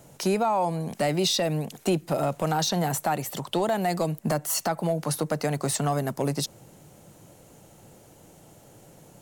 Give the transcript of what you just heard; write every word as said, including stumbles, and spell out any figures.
očekivao da je više tip ponašanja starih struktura, nego da se tako mogu postupati oni koji su novi na političkom